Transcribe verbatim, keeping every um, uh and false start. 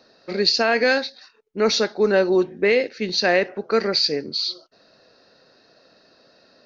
rissagues no s'ha conegut bé fins a èpoques recents.